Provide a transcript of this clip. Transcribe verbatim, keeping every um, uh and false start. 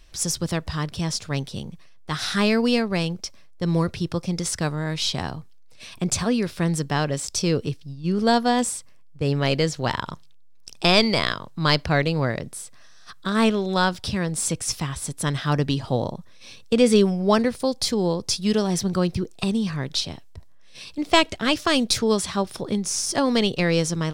helps us with our podcast ranking. The higher we are ranked, the more people can discover our show. And tell your friends about us too. If you love us, they might as well. And now, my parting words. I love Karen's six facets on how to be whole. It is a wonderful tool to utilize when going through any hardship. In fact, I find tools helpful in so many areas of my